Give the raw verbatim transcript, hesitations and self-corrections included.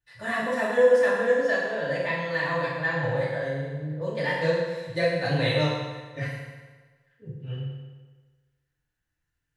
có sao có sao mấy đứa có sao mấy đứa có sao cứ để khăn lau mặt lau mũi rồi uống trà đá cứng, dân tận miệng luôn. Ừ.